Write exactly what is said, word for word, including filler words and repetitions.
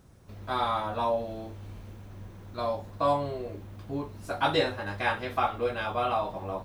อ่าเราเราต้องพูดอัปเดตสถานการณ์ให้ฟังด้วยนะว่าเราของเรา